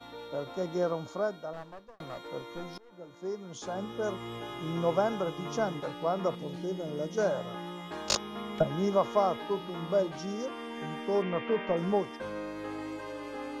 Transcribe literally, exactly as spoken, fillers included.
perché era un freddo alla Madonna, perché gioca il film sempre in novembre-dicembre, quando partiva la guerra. Veniva a fare tutto un bel giro intorno a tutto il mucchio.